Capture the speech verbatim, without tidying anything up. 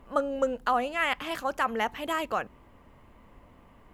มึงมึงเอาง่ายๆให้เขาจำแรปให้ได้ก่อน